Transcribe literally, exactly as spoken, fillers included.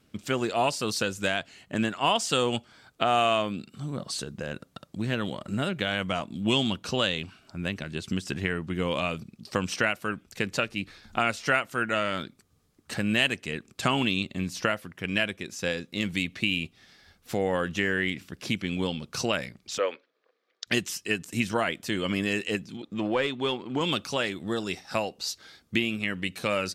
Philly also says that. And then also, um, who else said that? We had a, another guy about Will McClay. I think I just missed it. Here we go. Uh, from Stratford, Kentucky. Uh, Stratford, uh, Connecticut. Tony in Stratford, Connecticut says M V P for Jerry for keeping Will McClay. So it's it's he's right too. I mean, it, it's the way Will Will McClay really helps being here because